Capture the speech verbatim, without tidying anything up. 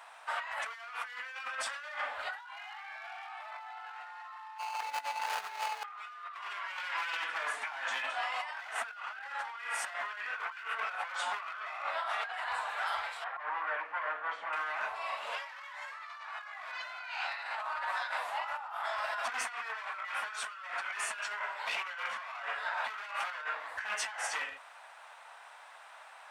Contestant